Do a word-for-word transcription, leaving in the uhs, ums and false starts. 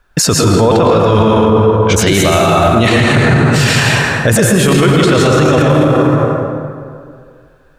Ist das sofort, also Streber. Ja. Es ist nicht unmöglich, dass das Ding auf